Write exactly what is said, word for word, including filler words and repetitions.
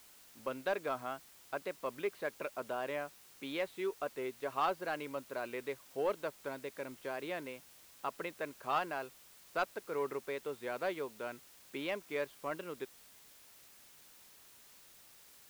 ਬੰਦਰਗਾਹਾਂ ਅਤੇ public sector ਅਦਾਰਿਆਂ, P S U ਅਤੇ ਜਹਾਜ਼ਰਾਨੀ ਮੰਤਰਾਲੇ ਦੇ ਹੋਰ ਦਫ਼ਤਰਾਂ ਦੇ ਕਰਮਚਾਰੀਆਂ ਨੇ ਆਪਣੀ ਤਨਖ਼ਾਹ ਨਾਲ ਸੱਤ ਕਰੋੜ ਰੁਪਏ ਤੋਂ ਜ਼ਿਆਦਾ ਯੋਗਦਾਨ ਪੀ ਐੱਮ ਕੇਅਰਸ ਫੰਡ ਨੂੰ ਦਿੱਤਾ।